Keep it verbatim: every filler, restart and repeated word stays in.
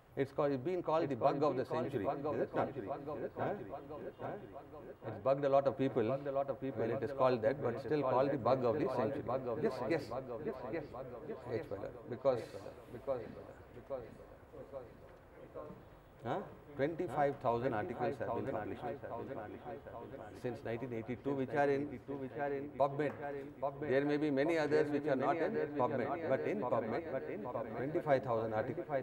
It's called, it's been called it's the bug called of the century. Bug of the century. It's bugged a lot of people. Bugged a lot of people. Well, it is called that, but still called the bug of the century. Yes, yes, yes, yes, yes, because because because huh? twenty-five thousand articles have been published since nineteen eighty-two, which are in PubMed. There may be many others which are not in PubMed, but in PubMed, twenty-five thousand articles.